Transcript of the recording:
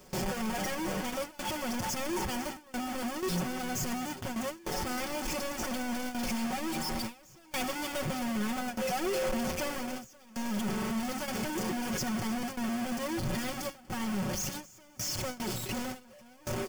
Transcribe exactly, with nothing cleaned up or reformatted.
வணக்கம். அனைவருக்கும் வணக்கம். பகுதி ஒன்பதில் உங்களை சந்திப்பது பாடத்திறன் குறைந்தவர்களுக்கான அரசு நடுநிலை பள்ளி மாணவர்கள் மிக்க மகிழ்ச்சி அடைகின்றனர். பகுதி ஒன்பது ஆங்கில பாடம் சீசன் ஸ்டோரி